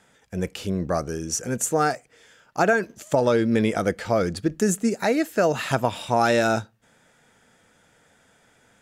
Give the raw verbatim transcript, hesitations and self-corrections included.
and the King brothers. And it's like, I don't follow many other codes, but does the A F L have a higher